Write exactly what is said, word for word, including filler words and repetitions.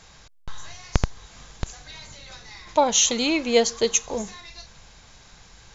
пошли весточку